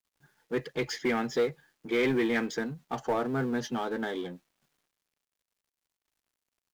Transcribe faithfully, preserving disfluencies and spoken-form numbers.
with ex-fiancée Gail Williamson, a former Miss Northern Ireland.